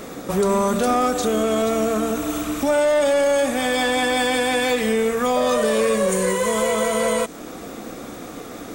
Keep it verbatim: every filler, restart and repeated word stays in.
Your daughter, where you rolling river.